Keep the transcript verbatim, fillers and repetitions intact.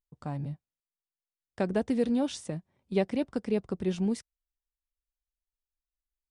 руками. Когда ты вернешься, я крепко-крепко прижмусь